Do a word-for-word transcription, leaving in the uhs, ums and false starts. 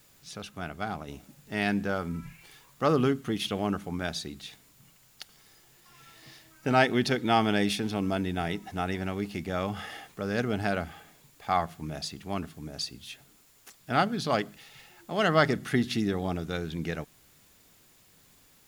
Susquehanna Valley. And um, Brother Luke preached a wonderful message. The night we took nominations on Monday night, not even a week ago, Brother Edwin had a powerful message, wonderful message. And I was like, I wonder if I could preach either one of those and get a